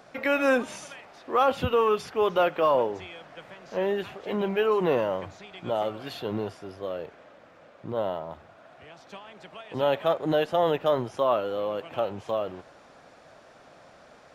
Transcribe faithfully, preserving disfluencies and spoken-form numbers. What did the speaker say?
Goodness, Rashford has scored that goal. And he's in the middle now. Nah, the position on this is like, nah. No, I can't, no time to cut inside, I like cut inside.